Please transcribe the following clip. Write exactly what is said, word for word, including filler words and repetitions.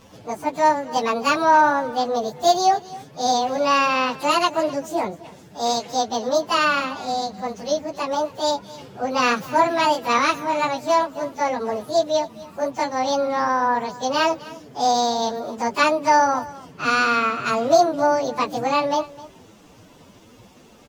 Nosotros demandamos del Ministerio eh, una clara conducción eh, que permita eh, construir justamente una forma de trabajo en la región junto a los municipios, junto al gobierno regional, eh, dotando a, al MIMBU y particularmente